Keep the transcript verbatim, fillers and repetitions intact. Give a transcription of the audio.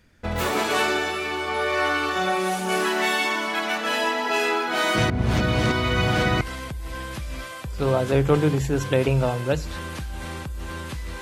So as I told you, this is sliding armrest.